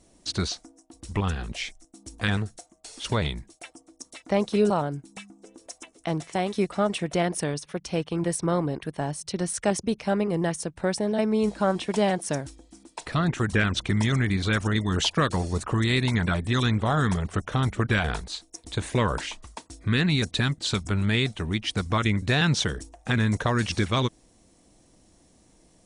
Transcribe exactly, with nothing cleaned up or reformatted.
Stas, Blanche, Anne, Swain. Thank you, Lon. And thank you, Contra Dancers, for taking this moment with us to discuss becoming an S A person, I mean Contra Dancer. Contra dance communities everywhere struggle with creating an ideal environment for Contra dance to flourish. Many attempts have been made to reach the budding dancer and encourage development.